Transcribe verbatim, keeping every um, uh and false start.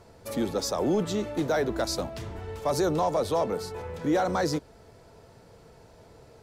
Fios da saúde e da educação. Fazer novas obras, criar mais